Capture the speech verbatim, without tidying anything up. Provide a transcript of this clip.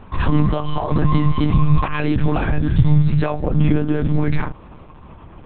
成个好的信息发力出来，交换绝对不会差。